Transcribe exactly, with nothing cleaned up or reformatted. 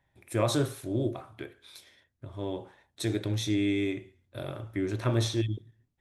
主要是服务吧，对。然后这个东西，呃，比如说他们是。